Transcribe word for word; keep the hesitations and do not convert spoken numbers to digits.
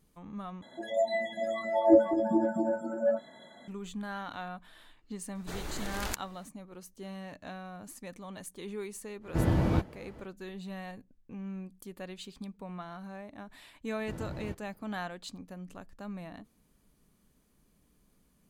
mám dlužná a že jsem vděčná a vlastně prostě uh, světlo, nestěžuj si, prostě makej, protože um, ti tady všichni pomáhají a jo, je to, je to jako náročný, ten tlak tam je.